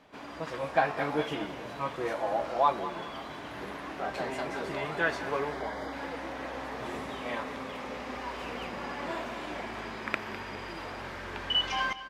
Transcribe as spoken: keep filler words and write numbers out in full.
我是讲干干过去，我规个乌乌啊面，是应该是我愈看。嘿啊。